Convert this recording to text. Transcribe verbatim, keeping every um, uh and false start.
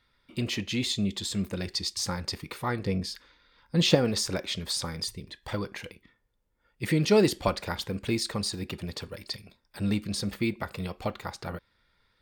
introducing you to some of the latest scientific findings, and sharing a selection of science-themed poetry. If you enjoy this podcast, then please consider giving it a rating and leaving some feedback in your podcast directory.